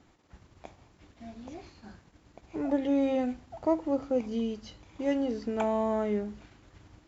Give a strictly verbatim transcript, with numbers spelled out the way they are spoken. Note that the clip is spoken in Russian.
блин как выходить я не знаю